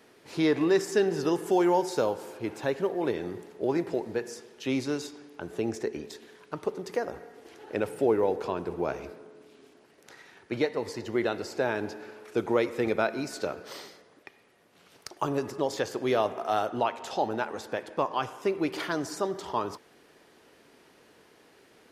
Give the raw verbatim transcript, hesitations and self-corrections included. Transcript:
He had listened, his little four-year-old self, he had taken it all in, all the important bits, Jesus and things to eat, and put them together in a four-year-old kind of way. But yet, obviously, to really understand the great thing about Easter, I'm going to not suggest that we are uh, like Tom in that respect, but I think we can sometimes